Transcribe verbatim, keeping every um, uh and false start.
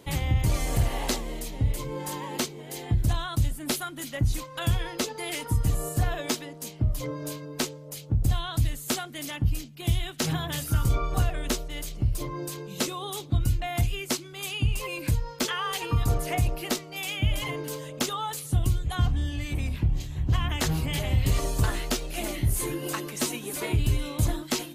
Love isn't something that you earned, it's deserved. Love is something I can give, cause I'm worth it. You amaze me, I am taken in. You're so lovely, I can't, I can't see, I can see you, baby.